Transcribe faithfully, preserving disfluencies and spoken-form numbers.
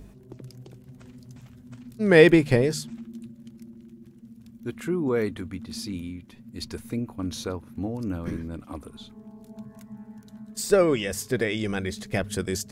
Maybe case. The true way to be deceived is to think oneself more knowing than others. So yesterday you managed to capture this